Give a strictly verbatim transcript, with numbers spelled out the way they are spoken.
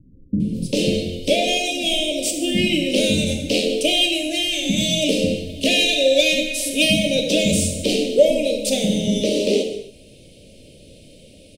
Cadillac Slim are just rolling time.